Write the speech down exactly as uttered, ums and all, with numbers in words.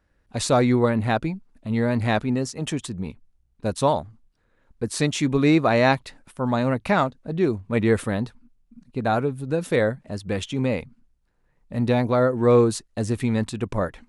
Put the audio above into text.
I saw you were unhappy, and your unhappiness interested me. That's all. But since you believe I act for my own account, adieu, my dear friend. Get out of the affair as best you may." And Danglars rose as if he meant to depart.